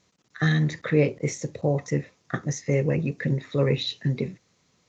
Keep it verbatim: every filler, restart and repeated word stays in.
and create this supportive atmosphere where you can flourish and de